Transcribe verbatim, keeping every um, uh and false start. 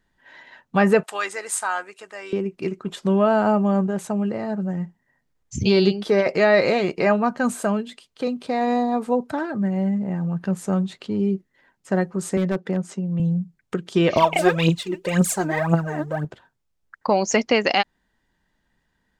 Mas depois ele sabe que daí ele, ele continua amando essa mulher, né? E ele Sim, quer. É, é, é uma canção de que quem quer voltar, né? É uma canção de que. Será que você ainda pensa em mim? Porque, obviamente, ele pensa nela, né, Bárbara? com certeza.